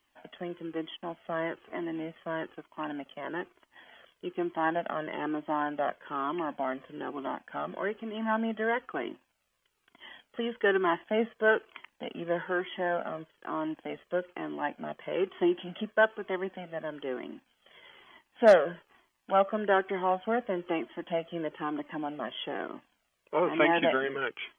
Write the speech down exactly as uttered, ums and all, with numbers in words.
between conventional science and the new science of quantum mechanics. You can find it on Amazon dot com or Barnes and Noble dot com, or you can email me directly. Please go to my Facebook, the Eva Her Show on, on Facebook, and like my page so you can keep up with everything that I'm doing. So, welcome, Doctor Halsworth, and thanks for taking the time to come on my show. Oh, thank you very much.